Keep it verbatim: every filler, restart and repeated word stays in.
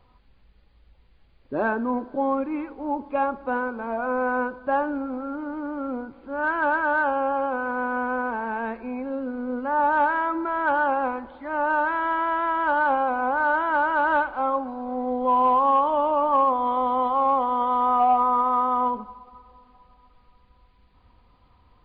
سنقرئك فلا تنسى إلا ما شاء الله